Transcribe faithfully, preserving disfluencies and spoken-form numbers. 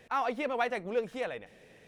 เอ้าไอ้เหี้ยมาไว้ใจกูเรื่องเหี้ยอะไรเนี่ย